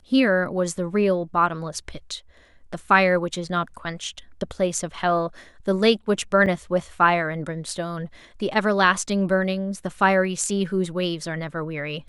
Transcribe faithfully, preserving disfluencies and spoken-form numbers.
Here was the real bottomless pit, the fire which is not quenched, the place of hell, the lake which burneth with fire and brimstone, the everlasting burnings, the fiery sea whose waves are never weary.